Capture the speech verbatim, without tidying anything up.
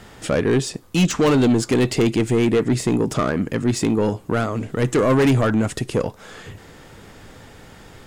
fighters, each one of them is going to take evade every single time, every single round, right? They're already hard enough to kill.